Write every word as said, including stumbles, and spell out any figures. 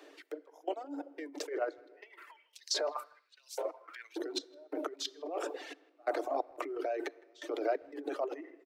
Ik ben begonnen in tweeduizend één ik zelf, zelf als kunstenaar, ben kunstschilder, maken van alle kleurrijke schilderijen hier in de galerie.